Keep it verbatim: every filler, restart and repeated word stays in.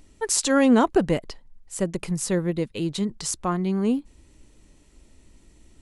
"It's stirring up a bit," said the conservative agent despondingly.